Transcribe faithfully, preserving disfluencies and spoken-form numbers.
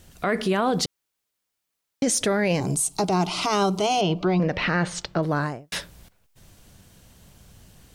archaeologists, historians about how they bring the past alive.